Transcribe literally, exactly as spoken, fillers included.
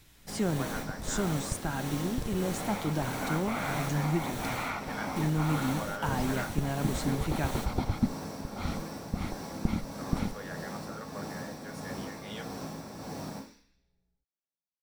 Sono stabili e le è stato dato, ragion veduta, il nome di Aya, che in arabo significa